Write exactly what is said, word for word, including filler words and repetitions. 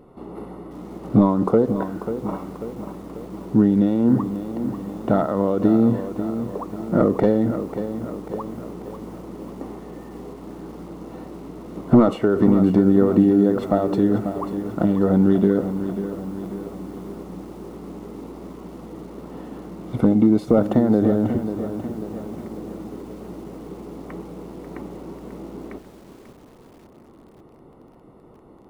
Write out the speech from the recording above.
long click, rename, .old, okay. I'm not sure if you need to do the O D A X file too. I'm going to go ahead and redo it. I'm going to do this left-handed here.